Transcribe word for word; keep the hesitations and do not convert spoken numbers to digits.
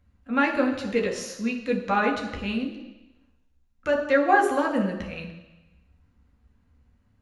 Am I going to bid a sweet goodbye to pain? But there was love in the pain.